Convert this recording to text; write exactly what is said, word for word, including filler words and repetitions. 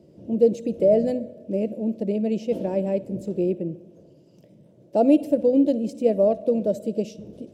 um den Spitälern mehr unternehmerische Freiheiten zu geben. Damit verbunden ist die Erwartung, dass die